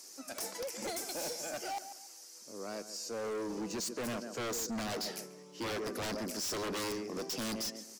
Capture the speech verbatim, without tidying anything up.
Alright, so we just spent our first night here at the glamping facility, or the tent.